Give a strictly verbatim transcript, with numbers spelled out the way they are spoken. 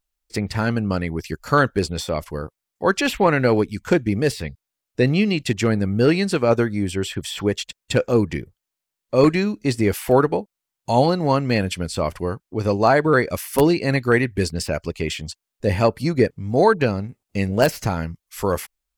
wasting time and money with your current business software, or just want to know what you could be missing, then you need to join the millions of other users who've switched to Odoo. Odoo is the affordable, all-in-one management software with a library of fully integrated business applications that help you get more done in less time for a